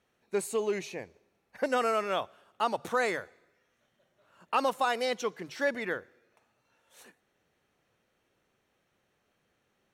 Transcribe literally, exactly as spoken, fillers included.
the solution. No, no, no, no, no. I'm a prayer. I'm a financial contributor.